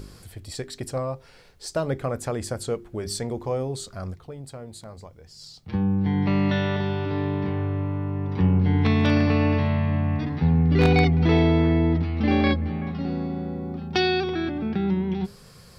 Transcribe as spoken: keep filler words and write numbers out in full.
the fifty-six guitar. Standard kind of telly setup with single coils, and the clean tone sounds like this.